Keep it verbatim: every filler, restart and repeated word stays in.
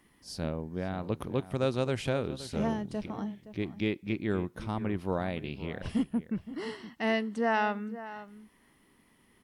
So yeah, look look for those other shows. So yeah, definitely. Get get get your comedy variety here. And um,